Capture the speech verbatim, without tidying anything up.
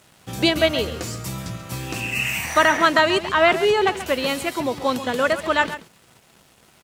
Bienvenidos. Para Juan David, haber vivido la experiencia como contralor escolar